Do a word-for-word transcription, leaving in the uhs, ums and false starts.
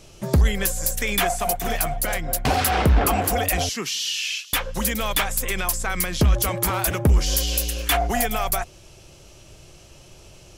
Greenest and stainless, I'ma pull it and bang. I'ma pull it and shush. What you know about sitting outside, man? Shot jump out of the bush. What you know about